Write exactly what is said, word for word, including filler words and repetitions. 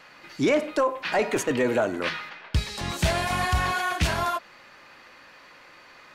Y esto hay que celebrarlo.